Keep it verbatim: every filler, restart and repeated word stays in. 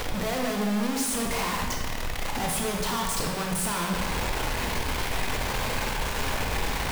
There lay the new silk hat, as he had tossed it one side.